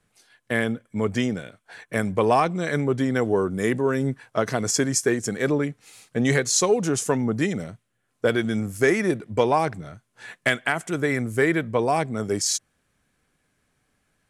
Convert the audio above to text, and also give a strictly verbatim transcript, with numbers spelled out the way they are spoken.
and Modena. And Bologna and Modena were neighboring uh, kind of city-states in Italy. And you had soldiers from Modena that had invaded Bologna. And after they invaded Bologna, they